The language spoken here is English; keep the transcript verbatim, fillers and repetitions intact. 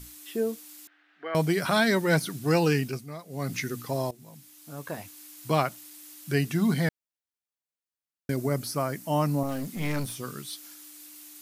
shoe? Well, the I R S really does not want you to call them. Okay. But they do have their website online answers.